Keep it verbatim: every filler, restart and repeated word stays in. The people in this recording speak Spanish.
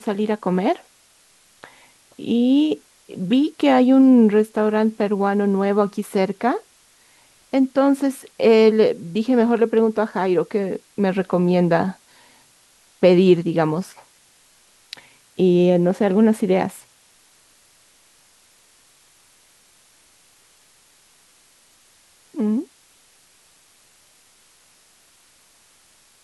salir a comer y vi que hay un restaurante peruano nuevo aquí cerca. Entonces eh, le dije, mejor le pregunto a Jairo qué me recomienda pedir, digamos, y eh, no sé, algunas ideas. Mm,